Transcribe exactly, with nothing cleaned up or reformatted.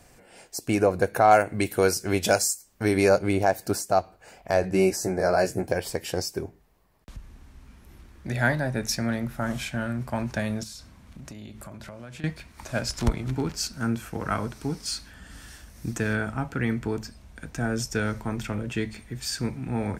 speed of the car, because we just we will we have to stop at the signalized intersections too. The highlighted Simulink function contains the control logic. It has two inputs and four outputs. The upper input tells the control logic if sumo